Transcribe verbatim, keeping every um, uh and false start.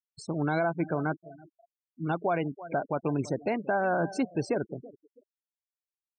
Son una gráfica, una, una cuatro mil setenta existe, ¿cierto?